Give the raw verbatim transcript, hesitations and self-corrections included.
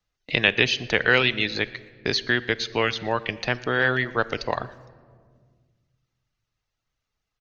In addition to early music, this group explores more contemporary repertoire.